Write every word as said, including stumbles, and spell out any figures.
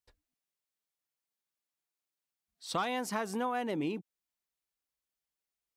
Science has no enemy,